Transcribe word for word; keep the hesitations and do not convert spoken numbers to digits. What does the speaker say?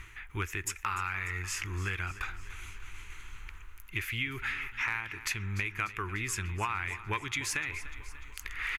with its eyes lit up. If you had to make up a reason why, what would you say?